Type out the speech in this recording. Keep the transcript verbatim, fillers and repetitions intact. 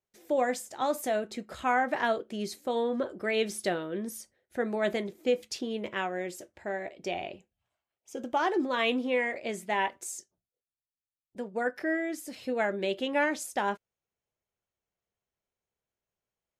forced also to carve out these foam gravestones for more than fifteen hours per day. So the bottom line here is that the workers who are making our stuff